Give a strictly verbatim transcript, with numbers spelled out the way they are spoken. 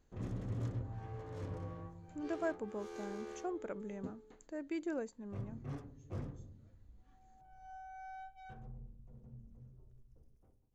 Ну давай поболтаем. В чем проблема? Ты обиделась на меня?